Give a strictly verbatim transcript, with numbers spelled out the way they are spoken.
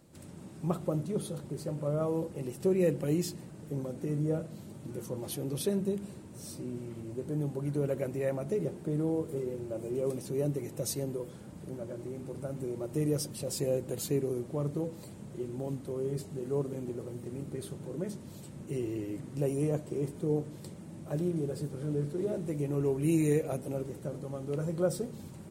más cuantiosas que se han pagado en la historia del país en materia de formación docente. Sí, depende un poquito de la cantidad de materias, pero eh, en la medida de un estudiante que está haciendo una cantidad importante de materias, ya sea de tercero o de cuarto, el monto es del orden de los veinte mil pesos por mes. Eh, la idea es que esto alivie la situación del estudiante, que no lo obligue a tener que estar tomando horas de clase